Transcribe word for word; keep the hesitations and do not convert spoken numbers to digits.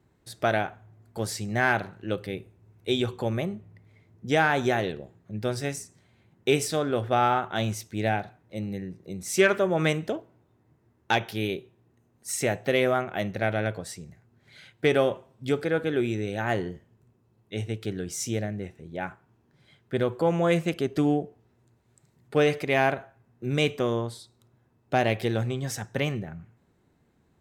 para cocinar lo que ellos comen, ya hay algo. Entonces, eso los va a inspirar en, el, en cierto momento a que se atrevan a entrar a la cocina. Pero yo creo que lo ideal es de que lo hicieran desde ya. Pero ¿cómo es de que tú puedes crear métodos para que los niños aprendan?